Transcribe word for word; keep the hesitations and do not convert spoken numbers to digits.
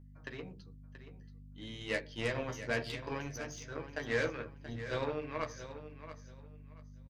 Trento, Trento. E aqui é uma cidade de colonização italiana. Então, nossa, nossa.